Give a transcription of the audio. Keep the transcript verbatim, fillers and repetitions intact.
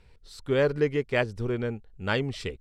square লেগে catch ধরে নেন নাঈম শেখ